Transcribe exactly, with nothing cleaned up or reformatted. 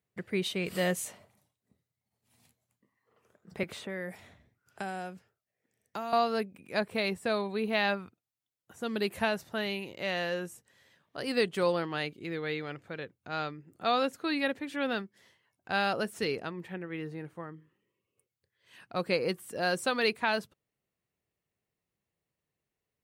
appreciate this picture of oh the okay so we have somebody cosplaying as well either Joel or Mike, either way you want to put it. Um oh that's cool, you got a picture of them. Uh let's see, I'm trying to read his uniform. Okay, it's uh somebody cosplaying